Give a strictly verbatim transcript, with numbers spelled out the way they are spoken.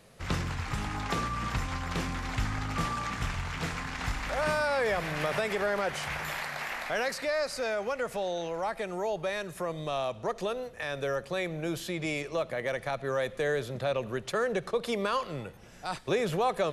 Oh, yeah. Thank you very much. Our next guest, a wonderful rock and roll band from uh, Brooklyn, and their acclaimed new C D. Look, I got a copy right there. Is entitled "Return to Cookie Mountain." Ah. Please welcome